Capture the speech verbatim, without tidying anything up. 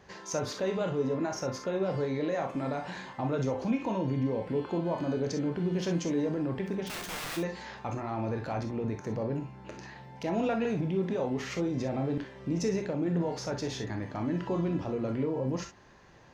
Subscriber হয়ে যাবেন। আর subscriber হয়ে গেলে আপনারা আমরা যখনই কোনো ভিডিও আপলোড করব আপনাদের কাছে নোটিফিকেশান চলে যাবে। নোটিফিকেশান চলে আপনারা আমাদের কাজগুলো দেখতে পাবেন। কেমন লাগলো এই ভিডিওটি অবশ্যই জানাবেন। নিচে যে কমেন্ট বক্স আছে সেখানে কমেন্ট করবেন। ভালো লাগলেও অবশ্যই